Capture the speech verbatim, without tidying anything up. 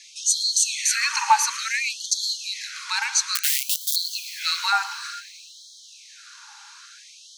Saya termasuk orang yang Lebaran sebagai bahwa